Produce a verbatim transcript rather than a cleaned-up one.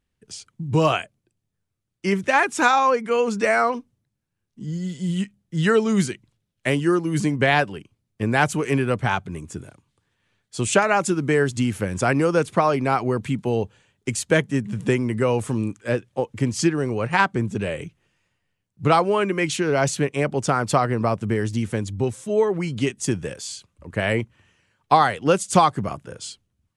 But if that's how it goes down, y- you're losing, and you're losing badly. And that's what ended up happening to them. So shout out to the Bears defense. I know that's probably not where people expected the thing to go from uh, considering what happened today. But I wanted to make sure that I spent ample time talking about the Bears defense before we get to this, okay? All right, let's talk about this.